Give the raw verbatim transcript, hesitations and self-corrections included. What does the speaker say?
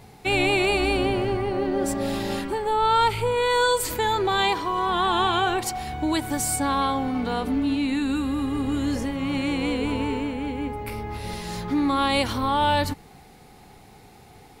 The hills fill my heart with the sound of music. My heart